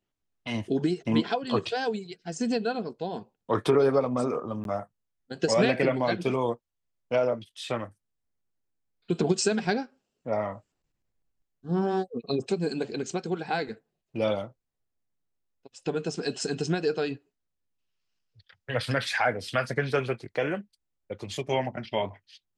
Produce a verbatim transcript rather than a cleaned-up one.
مم. يعني وبيحاول قلت يلفها وحسيت ان انا غلطان. قلت له ايه بقى لما لما ما انت وقال لك سمعت إيه لما قلت المكالمه؟ له لا لا مش سامع. انت ما كنتش سامع حاجه؟ لا اه انا افتكرت انك انك سمعت كل حاجه. لا لا طب طب انت سم... انت انت سمعت ايه طيب؟ ما سمعتش حاجه، سمعتك انت انت بتتكلم لكن صوته هو ما كانش واضح.